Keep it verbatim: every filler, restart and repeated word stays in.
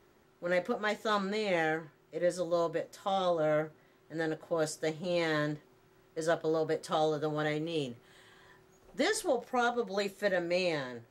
When I put my thumb there, it is a little bit taller, and then of course the hand is up a little bit taller than what I need. This will probably fit a man.